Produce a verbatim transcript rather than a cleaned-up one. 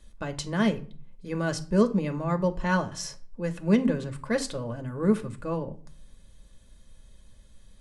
By tonight, you must build me a marble palace with windows of crystal and a roof of gold.